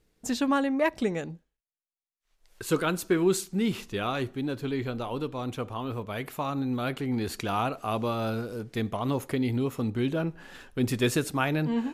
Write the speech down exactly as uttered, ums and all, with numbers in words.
Sie schon mal in Märklingen? So ganz bewusst nicht, ja. Ich bin natürlich an der Autobahn schon ein paar Mal vorbeigefahren in Märklingen, ist klar, aber den Bahnhof kenne ich nur von Bildern, wenn Sie das jetzt meinen. Mhm.